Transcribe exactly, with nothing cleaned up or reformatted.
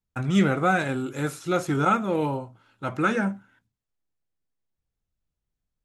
Aní, ¿verdad? El, ¿es la ciudad o la playa?